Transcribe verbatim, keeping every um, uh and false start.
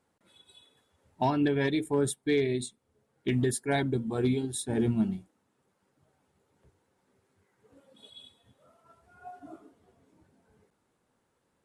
On the very first page, it described a burial ceremony.